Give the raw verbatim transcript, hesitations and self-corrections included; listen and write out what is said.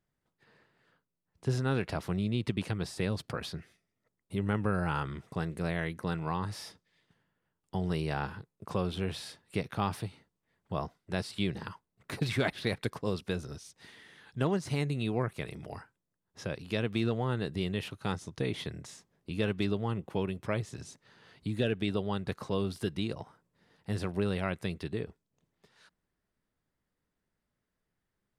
This is another tough one. You need to become a salesperson. You remember um, Glengarry Glen Ross? Only uh, closers get coffee? Well, that's you now, because you actually have to close business. No one's handing you work anymore. So you got to be the one at the initial consultations. You got to be the one quoting prices. You got to be the one to close the deal. And it's a really hard thing to do.